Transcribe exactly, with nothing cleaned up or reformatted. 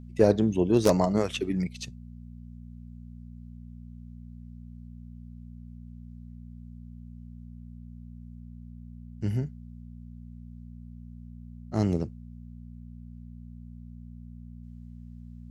ihtiyacımız oluyor zamanı ölçebilmek için. Hı hı. Anladım.